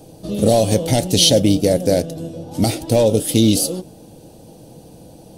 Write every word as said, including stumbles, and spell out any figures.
راه پرت شبی گردد مهتاب خیز